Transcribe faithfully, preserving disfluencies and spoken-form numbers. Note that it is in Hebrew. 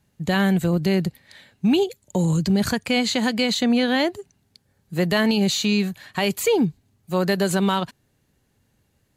דן ועודד, מי עוד מחכה שהגשם ירד? ודני השיב, העצים. ועודד אז אמר,